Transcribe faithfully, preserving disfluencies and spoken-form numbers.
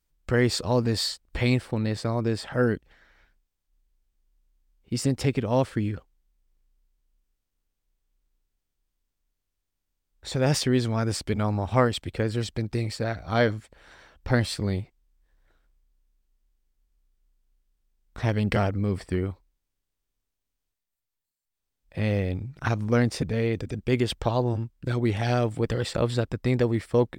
brace all this painfulness, all this hurt. He's going to take it all for you. So that's the reason why this has been on my heart, is because there's been things that I've personally having God move through. And I've learned today that the biggest problem that we have with ourselves is that the thing that we focus,